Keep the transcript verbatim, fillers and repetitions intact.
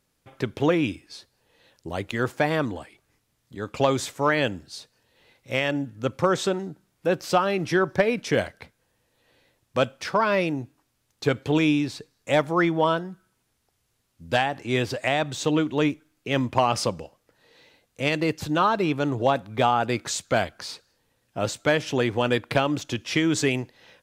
to please, like your family, your close friends, and the person that signs your paycheck. But trying to please everyone, that is absolutely impossible. And it's not even what God expects, especially when it comes to choosing